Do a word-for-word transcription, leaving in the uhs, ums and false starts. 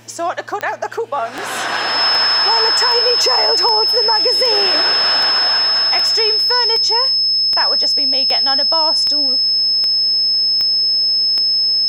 Sort of cut out the coupons while a tiny child holds the magazine. Extreme furniture? That would just be me getting on a bar stool.